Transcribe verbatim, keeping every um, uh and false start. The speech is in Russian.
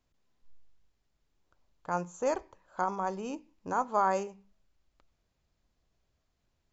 концерт хамали наваи